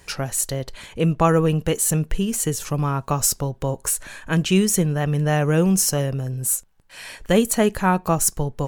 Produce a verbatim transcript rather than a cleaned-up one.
interested in borrowing bits and pieces from our gospel books and using them in their own sermons. They take our gospel book